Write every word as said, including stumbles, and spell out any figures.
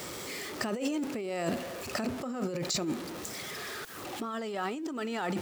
கதையின் பெயர் கற்பக விருட்சம். மாலை ஐந்து மணி அடி